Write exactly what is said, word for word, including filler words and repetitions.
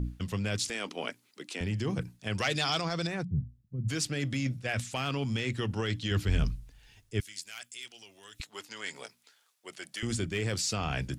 And from that standpoint, but can he do it? And right now, I don't have an answer. But this may be that final make or break year for him. If he's not able to work with New England, with the dudes that they have signed, the